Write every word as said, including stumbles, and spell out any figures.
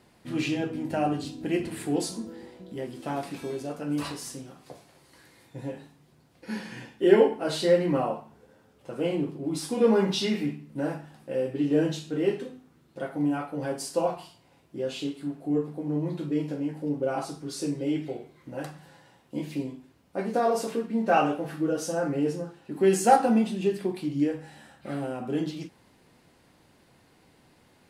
O Jean pintá-lo de preto fosco e a guitarra ficou exatamente assim, ó. Eu achei animal, tá vendo? O escudo eu mantive, né, é, brilhante preto para combinar com o headstock e achei que o corpo combinou muito bem também com o braço por ser maple, né? Enfim, a guitarra ela só foi pintada, a configuração é a mesma, ficou exatamente do jeito que eu queria. A Brand